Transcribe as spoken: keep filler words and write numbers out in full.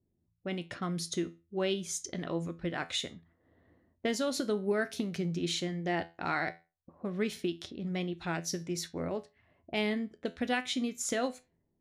when it comes to waste and overproduction. There's also the working conditions that are horrific in many parts of this world, and the production itself